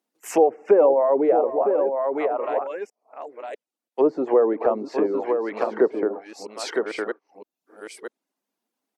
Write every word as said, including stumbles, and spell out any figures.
fulfill, or are we out of life? Or are we out of life? Well, this is where we come to. This is where we come Scripture. Scripture.